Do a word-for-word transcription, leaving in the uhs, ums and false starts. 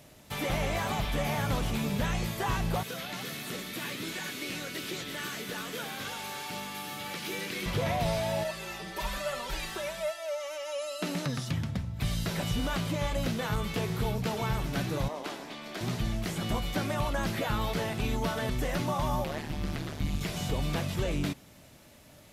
出会ってあの日泣いたこと絶対無駄にはできないだろう君と僕らのリベンジ勝ち負けになんてこだわんなと悟った目をな顔で言われてもそんな綺麗